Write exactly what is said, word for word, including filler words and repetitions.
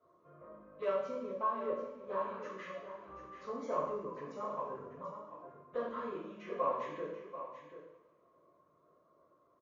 两千年八月，雅丽出生，从小就有着姣好的容貌，但她也一直保持着